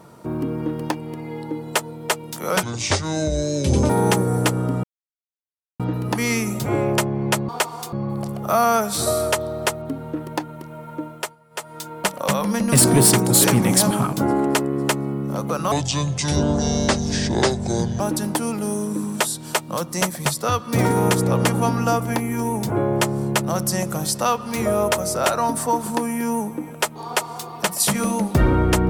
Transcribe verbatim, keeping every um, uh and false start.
Got you, me, us. Exclusive to Spinix Power. I got nothing to lose, I got nothing to lose. Nothing can stop me, oh, stop me from loving you. Nothing can stop me, oh, cause I don't fall for you. It's you.